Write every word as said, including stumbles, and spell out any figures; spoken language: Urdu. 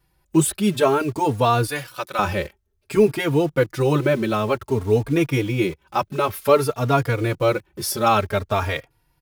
اس کی جان کو واضح خطرہ ہے کیونکہ وہ پٹرول میں ملاوٹ کو روکنے کے لیے اپنا فرض ادا کرنے پر اصرار کرتا ہے۔